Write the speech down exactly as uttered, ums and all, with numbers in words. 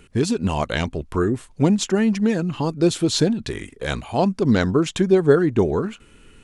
Is it not ample proof when strange men haunt this vicinity and haunt the members to their very doors?